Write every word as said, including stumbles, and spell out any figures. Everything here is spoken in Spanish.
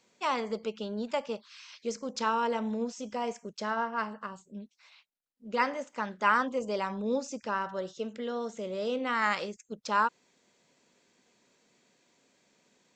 Ya desde pequeñita que yo escuchaba la música, escuchaba a, a grandes cantantes de la música, por ejemplo, Selena, escuchaba